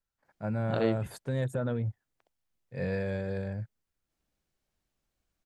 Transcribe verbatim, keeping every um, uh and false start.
انا حبيبي. في تانية ثانوي. آه